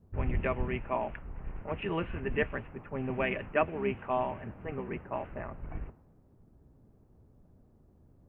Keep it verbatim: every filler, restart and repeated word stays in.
when you double recall. I want you to listen to the difference between the way a double recall and single recall sounds.